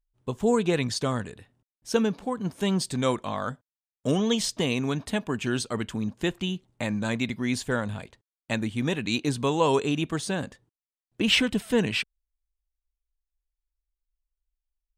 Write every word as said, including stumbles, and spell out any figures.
Before getting started, some important things to note are: only stain when temperatures are between fifty and ninety degrees Fahrenheit and the humidity is below eighty percent. Be sure to finish